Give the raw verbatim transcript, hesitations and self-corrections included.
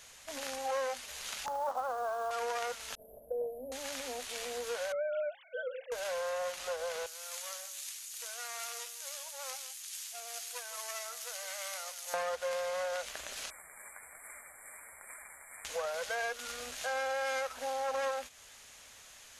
وللآخرة